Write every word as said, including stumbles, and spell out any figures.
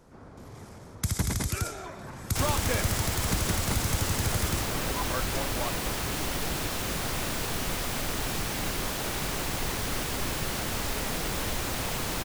Drop him! Hardpoint one.